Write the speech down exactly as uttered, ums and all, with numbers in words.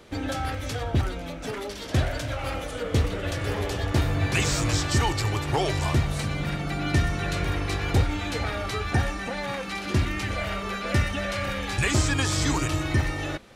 Nation's children with role models. Nation is unity.